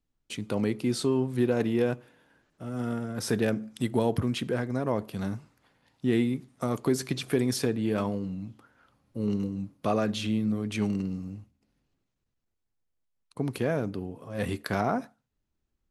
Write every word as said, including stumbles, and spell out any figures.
Então meio que isso viraria, ah, seria igual para um Tibia Ragnarok, né? E aí a coisa que diferenciaria um, um paladino de um, como que é? Do R K?